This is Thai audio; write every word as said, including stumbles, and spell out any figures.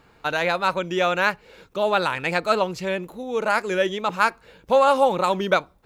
อะไรครับมาคนเดียวนะก็วันหลังนะครับก็ลองเชิญคู่รักหรืออะไรอย่างนี้มาพักเพราะว่าห้องเรามีแบบ